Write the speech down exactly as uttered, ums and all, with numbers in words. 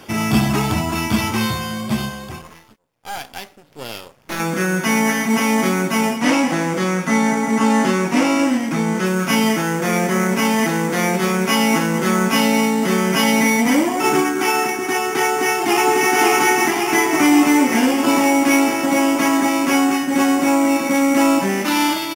Alright, nice and slow.